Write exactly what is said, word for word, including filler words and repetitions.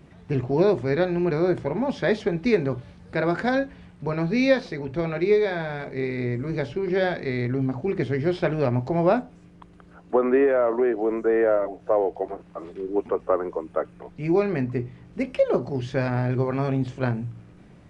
del juzgado federal número dos de Formosa, eso entiendo. Carvajal, buenos días, eh, Gustavo Noriega, eh, Luis Gasulla, eh, Luis Majul, que soy yo, saludamos. ¿Cómo va? Buen día, Luis, buen día, Gustavo, ¿cómo están? Un gusto estar en contacto. Igualmente. ¿De qué lo acusa el gobernador Insfrán?